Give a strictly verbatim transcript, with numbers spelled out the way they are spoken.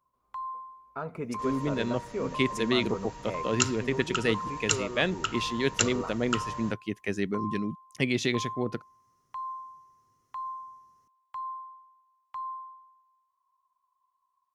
Minden nap kétszer végigropogtatta az izületét, csak az egyik kezében, és így ötven év után megnézte, és mind a két kezében ugyanúgy egészségesek voltak.